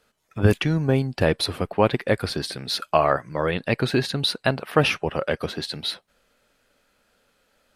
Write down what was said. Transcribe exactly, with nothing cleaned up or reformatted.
The two main types of aquatic ecosystems are marine ecosystems and freshwater ecosystems.